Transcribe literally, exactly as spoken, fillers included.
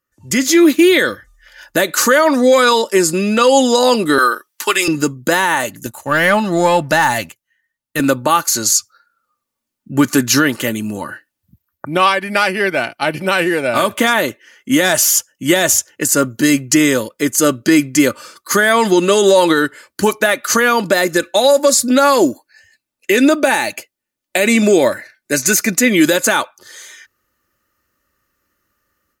Did you hear that Crown Royal is no longer putting the bag, the Crown Royal bag, in the boxes with the drink anymore? No, I did not hear that. I did not hear that. Okay. Yes. Yes. It's a big deal. It's a big deal. Crown will no longer put that Crown bag that all of us know in the bag anymore. That's discontinued. That's out.